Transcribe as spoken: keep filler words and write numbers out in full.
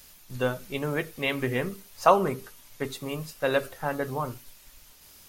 The Inuit named him "Salmik", which means "the left-handed one".